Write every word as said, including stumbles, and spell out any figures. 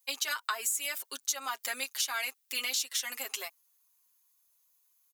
पुणेच्या I C F उच्च माध्यमिक शाळेत तिने शिक्षण घेतले.